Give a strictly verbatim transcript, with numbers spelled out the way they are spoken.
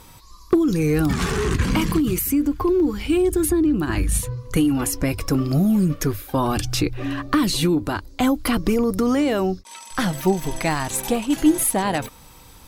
O leão é conhecido como o rei dos animais. Tem um aspecto muito forte. A juba é o cabelo do leão. A Volvo Cars quer repensar a